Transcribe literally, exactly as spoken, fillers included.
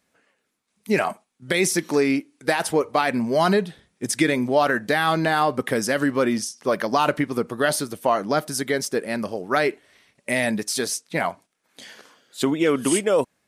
you know, basically that's what Biden wanted. It's getting watered down now because everybody's like a lot of people, the progressives, the far left is against it and the whole right. And it's just, you know. So, you know, do we know